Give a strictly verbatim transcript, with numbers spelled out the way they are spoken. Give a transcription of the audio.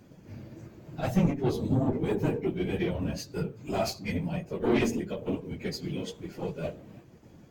I think it was more weather, to be very honest. The last game, I thought, obviously a couple of wickets we lost before that.